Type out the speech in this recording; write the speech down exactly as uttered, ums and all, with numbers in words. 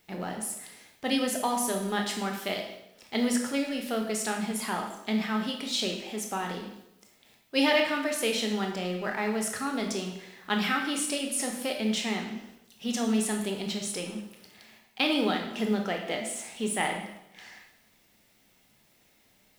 I was, but he was also much more fit and was clearly focused on his health and how he could shape his body. We had a conversation one day where I was commenting on how he stayed so fit and trim. He told me something interesting. "Anyone can look like this," he said.